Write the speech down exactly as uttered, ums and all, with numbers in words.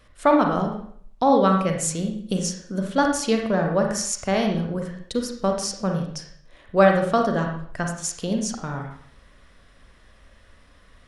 From above, all one can see is the flat circular wax scale with two spots on it, where the folded up cast skins are.